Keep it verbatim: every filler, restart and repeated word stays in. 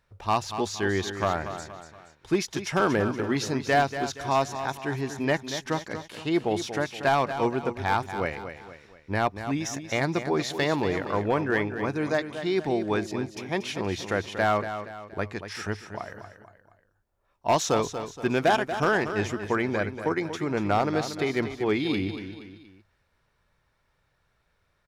Possible serious crimes. Police determined the recent death was caused after his neck struck a cable stretched out over the pathway. Now, police and the boy's family are wondering whether that cable was intentionally stretched out like a tripwire. Also, the Nevada Current is reporting that according to an anonymous state employee,